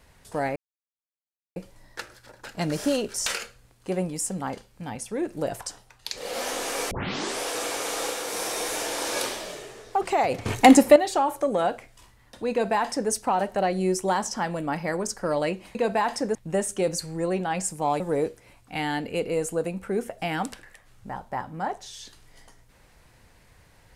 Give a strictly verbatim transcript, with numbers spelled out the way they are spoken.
spray, and the heat giving you some nice, nice root lift. Okay, and to finish off the look, we go back to this product that I used last time when my hair was curly. We go back to this. This gives really nice volume root, and it is Living Proof Amp, about that much.